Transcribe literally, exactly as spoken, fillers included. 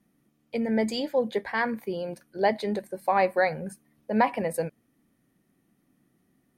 In the medieval Japan-themed "Legend of the Five Rings", the mechanism